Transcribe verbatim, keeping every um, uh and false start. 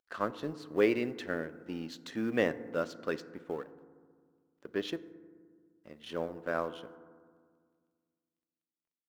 Conscience weighed in turn these two men thus placed before it, the bishop and Jean Valjean.